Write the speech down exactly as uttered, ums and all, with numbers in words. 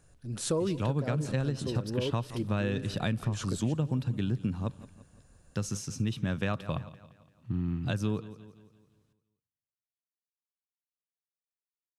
Ich glaube ganz ehrlich, ich habe es geschafft, weil ich einfach so darunter gelitten habe, dass es es nicht mehr wert war. Hm. Also